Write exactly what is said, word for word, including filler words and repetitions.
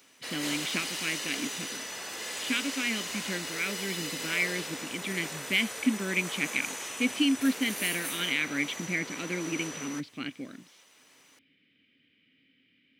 Selling, Shopify's got you covered. Shopify helps you turn browsers into buyers with the internet's best converting checkouts, fifteen percent better on average compared to other leading commerce platforms.